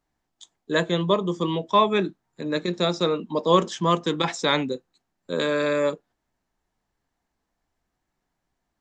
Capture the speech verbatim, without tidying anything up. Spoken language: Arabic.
لكن برضو في المقابل انك انت مثلا ما طورتش مهارة البحث عندك. آه،